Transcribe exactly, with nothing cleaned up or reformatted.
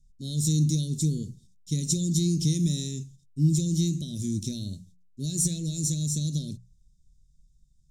王孙吊酒，天将军开门，五将军把手铐，乱烧乱烧烧到。